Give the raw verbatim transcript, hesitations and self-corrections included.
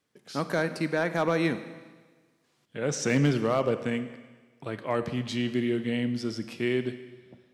Okay, T-Bag, how about you? Yeah, same as Rob, I think. Like R P G video games as a kid,